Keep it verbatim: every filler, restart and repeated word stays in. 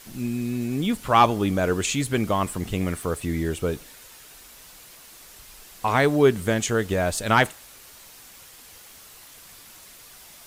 you've probably met her, but she's been gone from Kingman for a few years. But I would venture a guess, and I've